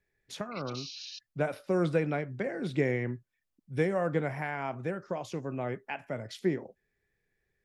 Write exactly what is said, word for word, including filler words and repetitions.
turn, that Thursday night Bears game, they are going to have their crossover night at FedEx Field.